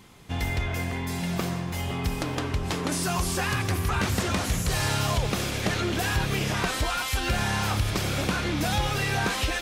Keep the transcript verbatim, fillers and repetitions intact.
So sacrifice yourself and let me have what's left. I know that I can